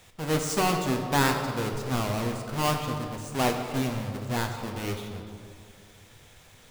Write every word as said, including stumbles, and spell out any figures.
As I sauntered back to the hotel, I was conscious of a slight feeling of exacerbation.